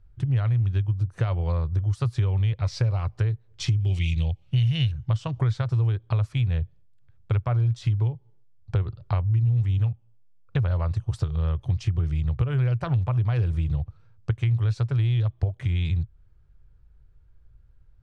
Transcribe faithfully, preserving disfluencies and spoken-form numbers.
mi dedicavo a degustazioni a serate cibo vino, mm-hmm. ma sono quelle serate dove alla fine prepari il cibo, abbini un vino e vai avanti con, uh, con cibo e vino, però in realtà non parli mai del vino, perché in quelle serate lì a pochi